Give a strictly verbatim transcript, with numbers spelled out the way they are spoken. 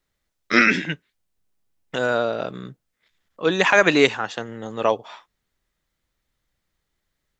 أم، قول لي حاجة بالإيه عشان نروح.